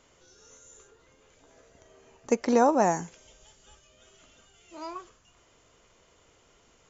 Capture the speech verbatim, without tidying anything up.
ты клевая